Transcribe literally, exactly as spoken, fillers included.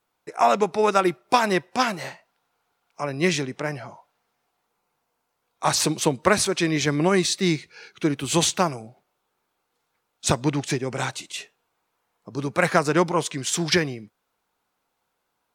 alebo povedali Pane, Pane, ale nežili preňho. A som, som presvedčený, že mnohí z tých, ktorí tu zostanú, sa budú chcieť obrátiť. A budú prechádzať obrovským súžením.